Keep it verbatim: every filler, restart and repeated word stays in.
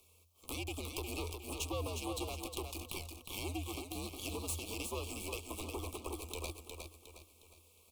வீடுகள் தவிர உஜ்வாலா யோஜனா திட்டத்தின் கீழ் ஏழைகளுக்கு இலவச எரிவாயு இணைப்புகள் வழங்கப்படுகின்றன.